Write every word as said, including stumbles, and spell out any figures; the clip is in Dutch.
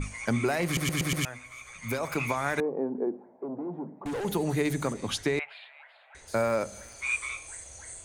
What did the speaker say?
En blijven welke waarden in, in deze klote omgeving kan ik nog steeds uh,